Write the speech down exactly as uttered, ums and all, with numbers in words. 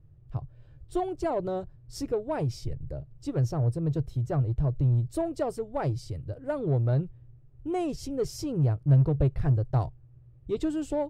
好，宗教呢是一个外显的，基本上我这边就提这样的一套定义，宗教是外显的，让我们内心的信仰能够被看得到。也就是说，